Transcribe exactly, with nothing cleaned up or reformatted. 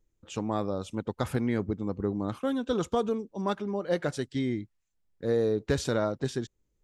της ομάδας με το καφενείο που ήταν τα προηγούμενα χρόνια. Τέλος πάντων, ο Μάκλεμορ έκατσε εκεί ε, τέσσερα, τέσσερις